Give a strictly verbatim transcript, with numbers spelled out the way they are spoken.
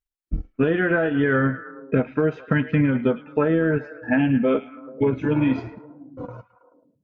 Later that year, the first printing of the Player's Handbook was released.